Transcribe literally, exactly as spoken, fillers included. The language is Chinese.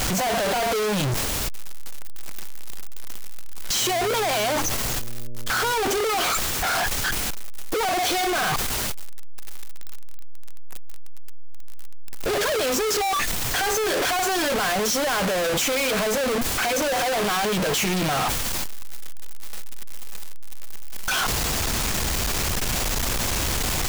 你再得到第一名。选美？啊，我真的，我的天哪！你看你是说他是他是马来西亚的区域，还是还是还有哪里的区域吗？